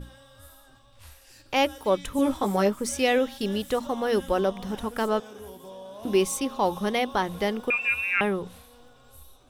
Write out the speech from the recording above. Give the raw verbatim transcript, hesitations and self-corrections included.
এক কঠোৰ সময়সূচী আৰু সীমিত সময় উপলব্ধ থকা বাবে বেছি সঘনাই পাঠদান কৰিব নোৱাৰোঁ।